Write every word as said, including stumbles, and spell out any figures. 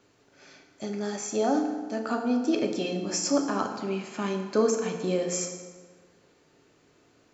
And last year, the community again was sold out to refine those ideas.